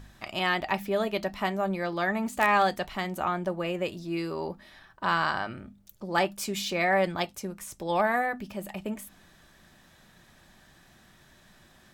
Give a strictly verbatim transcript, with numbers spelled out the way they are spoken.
And I feel like it depends on your learning style. It depends on the way that you um, like to share and like to explore, because I think